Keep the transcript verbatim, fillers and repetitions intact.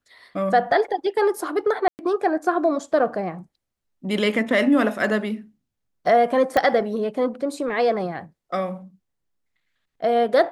اه. فالتالتة دي كانت صاحبتنا احنا الاتنين، كانت صاحبة مشتركة يعني. دي اللي هي كانت في علمي ولا في ادبي؟ آه كانت في أدبي، هي كانت بتمشي معايا أنا يعني. اه. آه جت